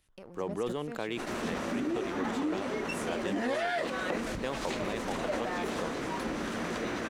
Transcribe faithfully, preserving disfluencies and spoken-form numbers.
প্ৰব্ৰজনকাৰীক নেতৃত্ব দিব বিচৰা ৰাজেন্দ্ৰৰ লগত তেওঁ সঘনাই সংঘাতত লিপ্ত।